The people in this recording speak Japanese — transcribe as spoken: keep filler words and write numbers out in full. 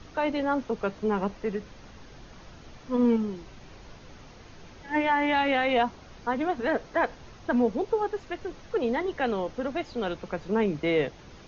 界でなんとか繋がってる。うん。いやいやいやいやいや、あります。だ、だ、だもう本当私別に特に何かのプロフェッショナルとかじゃないんで、